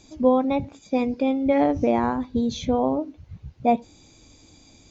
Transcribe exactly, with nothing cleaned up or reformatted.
He was born at Santander, where he showed that